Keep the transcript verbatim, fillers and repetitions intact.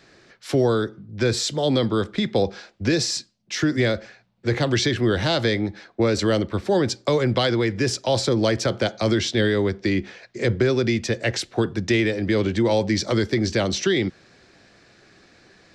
For the small number of people, this truly, you know, the conversation we were having was around the performance. Oh, and by the way, this also lights up that other scenario with the ability to export the data and be able to do all of these other things downstream.